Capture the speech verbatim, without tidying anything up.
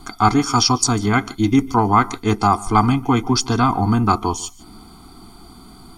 Harri-jasotzaileak idi probak eta flamenkoa ikustera omen datoz.